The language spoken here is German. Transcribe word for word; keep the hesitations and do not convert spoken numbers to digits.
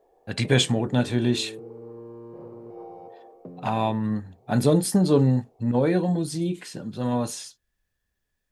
Depeche Mode natürlich. Ähm, ansonsten so ein neuere Musik, sagen wir mal was.